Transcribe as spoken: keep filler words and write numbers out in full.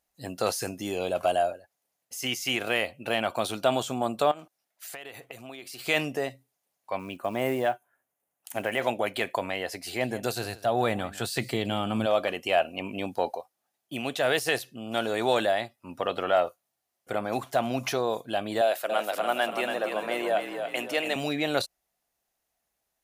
en todo sentido de la palabra. Sí, sí, re, re, nos consultamos un montón. Fer es, es muy exigente con mi comedia. En realidad con cualquier comedia es exigente, entonces está bueno. Yo sé que no, no me lo va a caretear, ni, ni un poco. Y muchas veces no le doy bola, ¿eh? Por otro lado. Pero me gusta mucho la mirada de Fernanda. Fernanda, Fernanda entiende, entiende la comedia, la comedia entiende muy bien los